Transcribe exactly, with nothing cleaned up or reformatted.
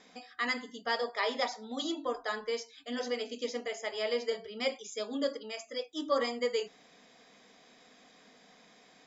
han anticipado caídas muy importantes en los beneficios empresariales del primer y segundo trimestre y por ende de